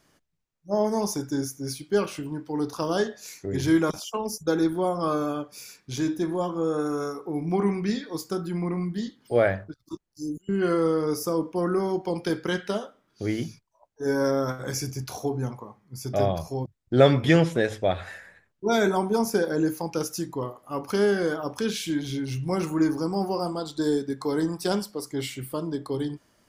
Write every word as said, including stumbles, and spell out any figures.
Non, non, c'était c'était super. Je suis venu pour le travail et Oui. j'ai eu la chance d'aller voir. Euh, j'ai été voir euh, au Morumbi, au stade du Morumbi. Ouais. J'ai vu euh, Sao Paulo Ponte Preta Oui. et, euh, et c'était trop bien, quoi. C'était Oh. trop. L'ambiance, n'est-ce pas? Ouais, l'ambiance, elle, elle est fantastique, quoi. Après, après je, suis- je- je- moi, je voulais vraiment voir un match des, des Corinthians parce que je suis fan des Corinthians.